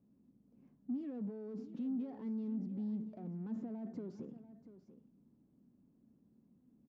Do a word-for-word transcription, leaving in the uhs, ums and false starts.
Mira bowls, ginger onions beef and masala thosai.